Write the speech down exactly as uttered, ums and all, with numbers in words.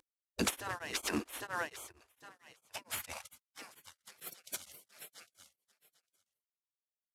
Acceleration, acceleration, acceleration, instinct.